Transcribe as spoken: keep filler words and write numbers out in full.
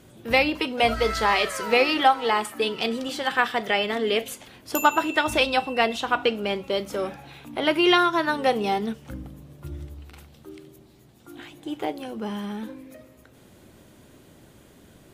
Very pigmented siya. It's very long-lasting and hindi siya nakaka-dry ng lips. So, papakita ko sa inyo kung gaano siya ka-pigmented. So, lalagay lang ako ng ganyan. Nakikita niyo ba?